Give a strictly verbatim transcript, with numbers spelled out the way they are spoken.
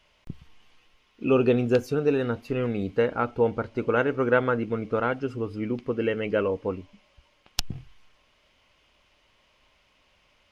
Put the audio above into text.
L'Organizzazione delle Nazioni Unite attua un particolare programma di monitoraggio sullo sviluppo delle megalopoli.